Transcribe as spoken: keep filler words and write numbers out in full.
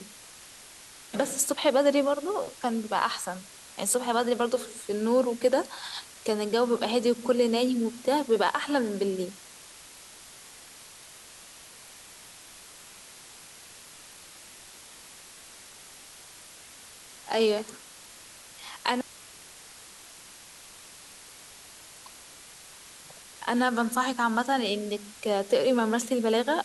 بس الصبح بدري برضو كان بيبقى احسن. يعني الصبح بدري برضو في في النور وكده، كان الجو بيبقى هادي والكل نايم وبتاع، بيبقى احلى من بالليل. ايوه. انا انا بنصحك عامه انك تقري ممارسة البلاغه.